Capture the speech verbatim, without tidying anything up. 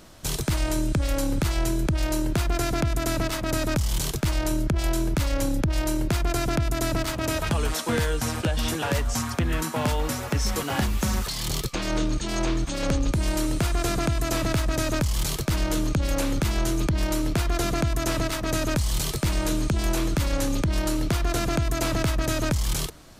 Colored squares, flashing lights, spinning balls, disco nights.